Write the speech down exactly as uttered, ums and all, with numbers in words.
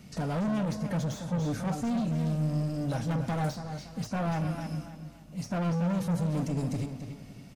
Cada uno, en este caso fue muy fácil, las lámparas estaban, estaban muy fácilmente identificadas.